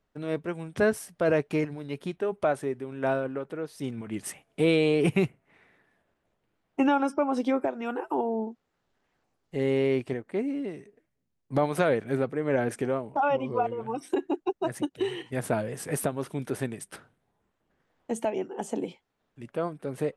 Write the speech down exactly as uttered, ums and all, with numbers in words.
Nueve preguntas para que el muñequito pase de un lado al otro sin morirse. Eh, ¿No nos podemos equivocar ni una o...? eh, creo que vamos a ver, es la primera vez que lo lo juego. Averiguaremos. Así que ya sabes, estamos juntos en esto. Está bien, hácele. ¿Listo? Entonces